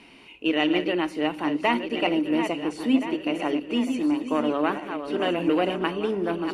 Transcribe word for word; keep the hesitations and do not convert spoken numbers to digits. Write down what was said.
Y realmente una ciudad fantástica, la influencia jesuítica es altísima en Córdoba, es uno de los lugares más lindos,